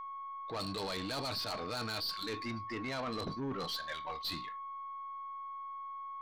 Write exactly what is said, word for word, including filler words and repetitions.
Cuando bailaba sardanas le tintineaban los duros en el bolsillo.